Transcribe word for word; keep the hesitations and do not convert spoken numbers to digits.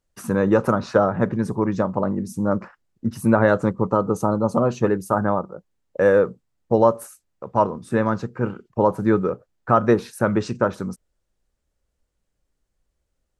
İkisine yatın aşağı hepinizi koruyacağım falan gibisinden ikisinin de hayatını kurtardığı sahneden sonra şöyle bir sahne vardı. Ee, Polat pardon Süleyman Çakır Polat'a diyordu. Kardeş sen Beşiktaşlı mısın?